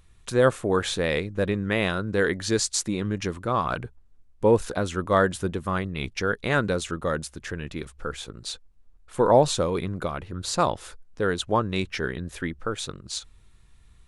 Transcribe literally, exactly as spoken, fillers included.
therefore say that in man there exists the image of God, both as regards the divine nature and as regards the Trinity of persons. For also in God himself there is one nature in three persons.